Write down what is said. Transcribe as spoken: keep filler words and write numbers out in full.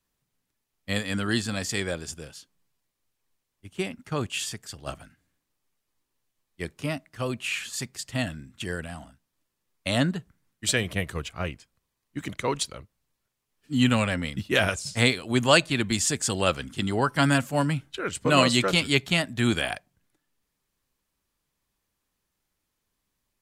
And, and the reason I say that is this. You can't coach six eleven. You can't coach six ten, Jared Allen. And? You're saying you can't coach height. You can coach them. You know what I mean? Yes. Hey, we'd like you to be six eleven. Can you work on that for me? Sure. Just put no, you can't. You can't do that.